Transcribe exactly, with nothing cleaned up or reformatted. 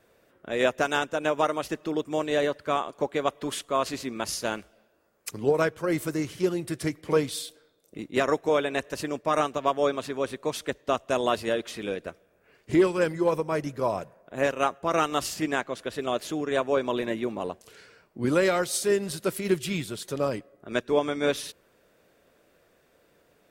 Ja tänään tänne on varmasti tullut monia, jotka kokevat tuskaa sisimmässään. Lord, I pray for the healing to take place. Ja rukoilen, että sinun parantava voimasi voisi koskettaa tällaisia yksilöitä. Heal them, you are the mighty God. Herra, paranna sinä, koska sinä olet suuri ja voimallinen Jumala. We lay our sins at the feet of Jesus tonight. Me tuomme myös